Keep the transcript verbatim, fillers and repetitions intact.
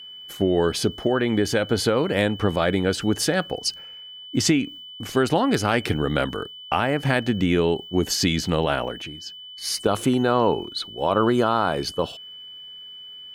for supporting this episode and providing us with samples. You see, for as long as I can remember, I have had to deal with seasonal allergies. Stuffy nose, watery eyes, the